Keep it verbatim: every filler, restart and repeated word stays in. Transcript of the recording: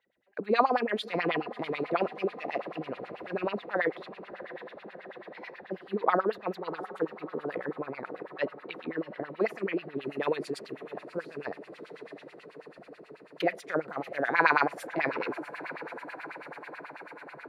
You are responsible for the people that you're going out with. But if you're with somebody who you know is just a person that gets drunk off their ass,